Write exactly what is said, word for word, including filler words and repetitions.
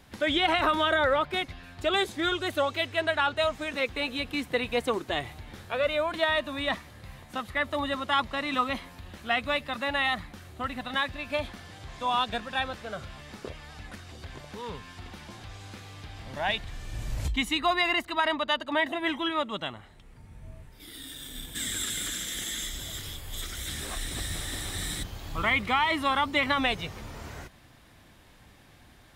तो ये है हमारा रॉकेट। चलो इस फ्यूल को इस रॉकेट के अंदर डालते हैं और फिर देखते हैं कि ये किस तरीके से उड़ता है। अगर ये उड़ जाए तो भैया सब्सक्राइब तो मुझे पता आप कर ही लोगे, लाइक वाइक कर देना यार। थोड़ी खतरनाक ट्रिक है तो आप घर पे ट्राई मत करना। Right right. किसी को भी अगर इसके बारे में पता तो कमेंट्स में बिल्कुल भी मत बताना। राइट गाइस, और अब देखना मैजिक।